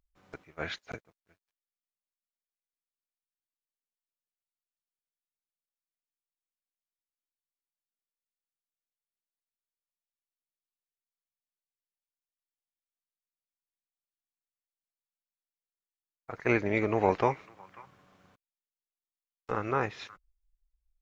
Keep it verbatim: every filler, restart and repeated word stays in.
Die weißt Zeit doch nicht. Aquele inimigo não voltou? Ah, nice.